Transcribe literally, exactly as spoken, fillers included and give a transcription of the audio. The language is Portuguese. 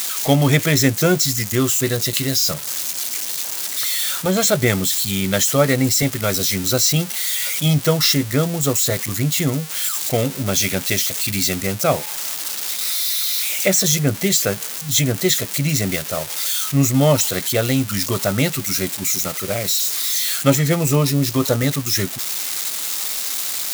como representantes de Deus perante a criação. Mas nós sabemos que na história nem sempre nós agimos assim, e então chegamos ao século vinte e um com uma gigantesca crise ambiental. Essa gigantesca, gigantesca crise ambiental nos mostra que, além do esgotamento dos recursos naturais, nós vivemos hoje um esgotamento dos recursos